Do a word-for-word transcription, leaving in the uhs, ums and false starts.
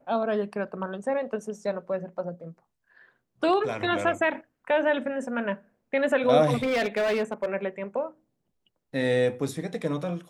ahora ya quiero tomarlo en serio, entonces ya no puede ser pasatiempo. ¿Tú qué Claro, vas a claro. hacer? ¿Qué vas a hacer el fin de semana? ¿Tienes algún hobby Ay, al que vayas a ponerle tiempo? eh, pues fíjate que no tal